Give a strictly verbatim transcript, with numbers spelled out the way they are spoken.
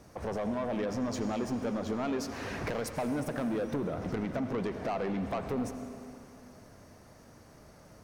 Trazar nuevas alianzas nacionales e internacionales que respalden esta candidatura y permitan proyectar el impacto en